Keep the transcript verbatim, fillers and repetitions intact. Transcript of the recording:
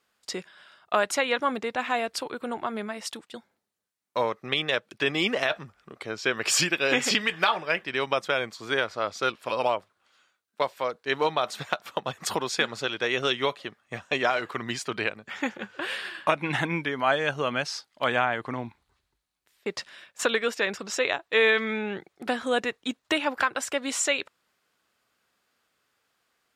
til. Og til at hjælpe mig med det, der har jeg to økonomer med mig i studiet. Og den ene af, den ene af dem, nu kan jeg se, om jeg kan sige, det, sige mit navn rigtigt, det er åbenbart svært at introducere sig selv. For, hvorfor, det er åbenbart svært for mig at introducere mig selv i dag. Jeg hedder Joachim, jeg, jeg er økonomistuderende. Og den anden, det er mig, jeg hedder Mads, og jeg er økonom. Fedt. Så lykkedes det at introducere. Øhm, hvad hedder det? I det her program, der skal vi se